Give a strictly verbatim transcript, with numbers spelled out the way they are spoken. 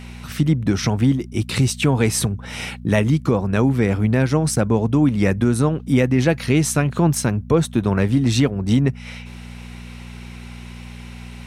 Philippe de Chanville et Christian Resson. La Licorne a ouvert une agence à Bordeaux il y a deux ans et a déjà créé cinquante-cinq postes dans la ville girondine.